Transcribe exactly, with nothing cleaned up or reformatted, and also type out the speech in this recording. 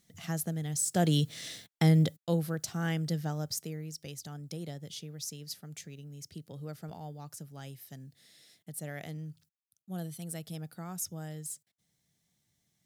has them in a study, and over time develops theories based on data that she receives from treating these people who are from all walks of life and et cetera. And one of the things I came across was